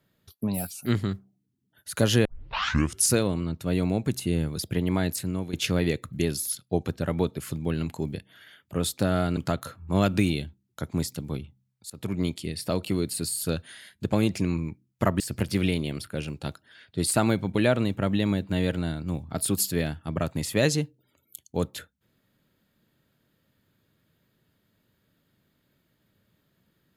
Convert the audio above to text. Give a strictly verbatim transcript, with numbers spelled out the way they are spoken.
меняться. Мгм. Скажи, в целом на твоем опыте воспринимается новый человек без опыта работы в футбольном клубе? Просто, ну так, молодые, как мы с тобой, сотрудники, сталкиваются с дополнительным проблем, сопротивлением, скажем так. То есть самые популярные проблемы это, наверное, ну, отсутствие обратной связи от